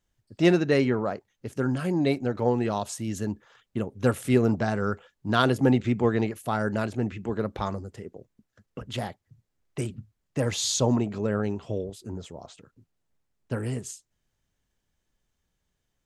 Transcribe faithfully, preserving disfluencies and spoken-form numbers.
At the end of the day, you're right. If they're nine and eight and they're going the off season, you know, they're feeling better. Not as many people are going to get fired. Not as many people are going to pound on the table. But Jack, they there's so many glaring holes in this roster. There is.